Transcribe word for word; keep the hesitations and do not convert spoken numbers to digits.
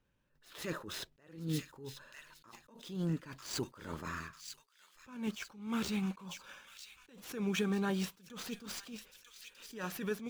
střechu z perníku a okýnka cukrová. Panečku Mařenko, teď se můžeme najíst do sytosti. Já si vezmu